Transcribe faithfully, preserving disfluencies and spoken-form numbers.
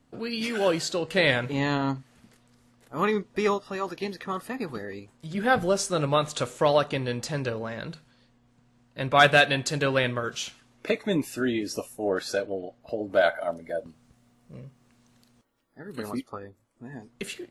Wii U while you still can. Yeah. I won't even be able to play all the games that come out in February. You have less than a month to frolic in Nintendo Land. And buy that Nintendo Land merch. Pikmin three is the force that will hold back Armageddon. Hmm. Everybody if wants you, to play. Man. If you